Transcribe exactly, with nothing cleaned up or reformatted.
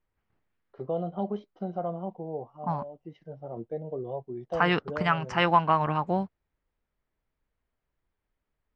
그거는 하고 싶은 사람 하고, 어, 하기 싫은 사람 빼는 걸로 하고, 일단은 자유, 그냥 그러면은, 자유관광으로 하고,